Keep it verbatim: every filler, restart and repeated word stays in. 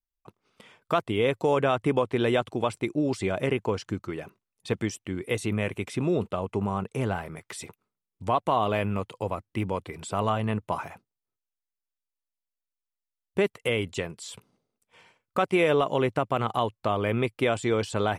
Katie koodaa Thibotille jatkuvasti uusia erikoiskykyjä. Se pystyy esimerkiksi muuntautumaan eläimeksi. Vapaalennot ovat Thibotin salainen pahe. Pet Agents. Katiella oli tapana auttaa lemmikkiasioissa lähi-